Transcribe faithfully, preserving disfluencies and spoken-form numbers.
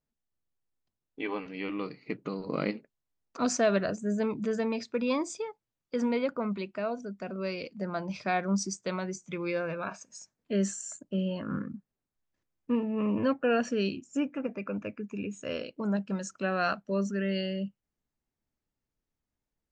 Y bueno, yo lo dejé todo a él. O sea, verás, desde, desde mi experiencia es medio complicado tratar de, de manejar un sistema distribuido de bases. Es, em, mm, no creo si, sí creo que te conté que utilicé una que mezclaba Postgre,